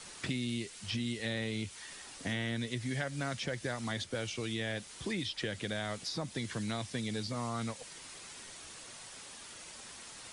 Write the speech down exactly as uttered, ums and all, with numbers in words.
P G A. And if you have not checked out my special yet, please check it out. Something from Nothing. It is on